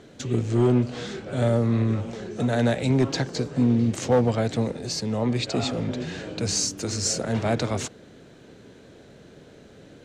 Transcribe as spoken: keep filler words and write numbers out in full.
Zu gewöhnen ähm, in einer eng getakteten Vorbereitung ist enorm wichtig und das, das ist ein weiterer